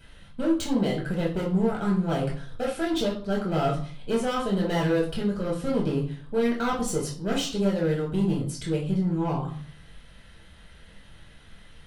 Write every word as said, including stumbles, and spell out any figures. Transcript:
No two men could have been more unlike, but friendship, like love, is often a matter of chemical affinity, wherein opposites rush together in obedience to a hidden law.